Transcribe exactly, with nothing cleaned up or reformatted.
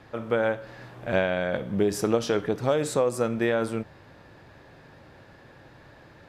به به اصطلاح شرکت‌های سازنده از اون